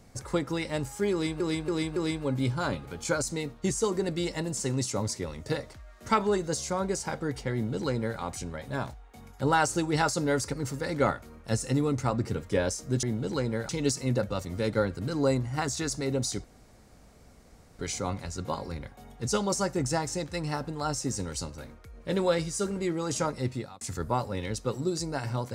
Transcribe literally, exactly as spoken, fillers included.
quickly and freely when behind, but trust me, he's still going to be an insanely strong scaling pick. Probably the strongest hyper carry mid laner option right now. And lastly, we have some nerfs coming for Veigar. As anyone probably could have guessed, the mid laner changes aimed at buffing Veigar in the mid lane has just made him super strong as a bot laner. It's almost like the exact same thing happened last season or something. Anyway, he's still going to be a really strong A P option for bot laners, but losing that health